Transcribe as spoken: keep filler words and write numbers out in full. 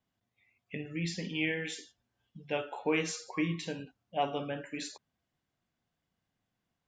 In recent years, the Quaesqueton Elementary School